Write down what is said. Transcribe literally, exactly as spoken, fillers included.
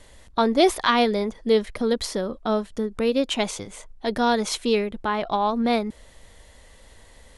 On this island lived Calypso of the braided tresses, a goddess feared by all men.